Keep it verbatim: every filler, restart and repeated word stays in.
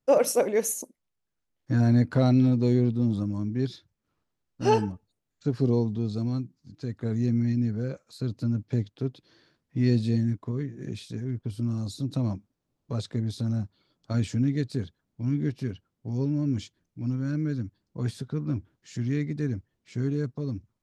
Doğru söylüyorsun. Yani karnını doyurduğun zaman bir, tamam mı? Sıfır olduğu zaman tekrar yemeğini ve sırtını pek tut. Yiyeceğini koy, işte uykusunu alsın, tamam. Başka bir sana, hay şunu getir, bunu götür, bu olmamış, bunu beğenmedim, hoş sıkıldım, şuraya gidelim, şöyle yapalım.